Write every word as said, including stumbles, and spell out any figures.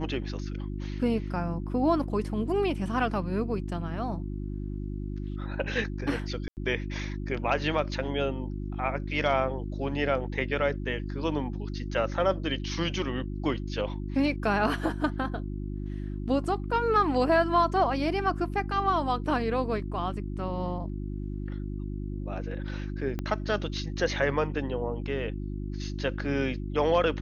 너무 재밌었어요. 그니까요. 그거는 거의 전 국민이 대사를 다 외우고 있잖아요. 그렇죠. 근데 그 마지막 장면 아귀랑 곤이랑 대결할 때 그거는 뭐 진짜 사람들이 줄줄 웃고 있죠. 그니까요. 뭐 조금만 뭐 해봐도 아, 예림아 급할까봐 막 다 이러고 있고 아직도. 맞아요. 그 타짜도 진짜 잘 만든 영화인 게 진짜 그 영화를